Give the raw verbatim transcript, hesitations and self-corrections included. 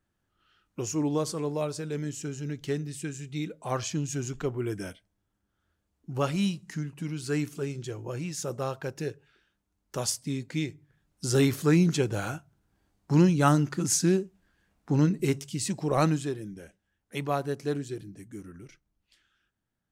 Resulullah sallallahu aleyhi ve sellemin sözünü kendi sözü değil, arşın sözü kabul eder. Vahiy kültürü zayıflayınca, vahiy sadakati, tasdiki zayıflayınca da bunun yankısı, bunun etkisi Kur'an üzerinde, ibadetler üzerinde görülür.